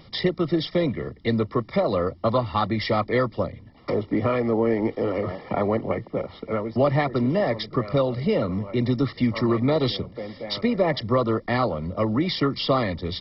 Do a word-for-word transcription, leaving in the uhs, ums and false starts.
tip of his finger in the propeller of a hobby shop airplane. I was behind the wing, and I, I went like this. And I was what happened next propelled him into the future of medicine. Spivak's brother, Alan, a research scientist,